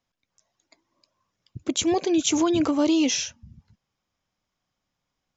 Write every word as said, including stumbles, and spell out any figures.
почему ты ничего не говоришь